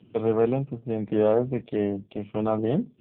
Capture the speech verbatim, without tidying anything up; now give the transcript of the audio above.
se revelen sus identidades de que, que suena bien.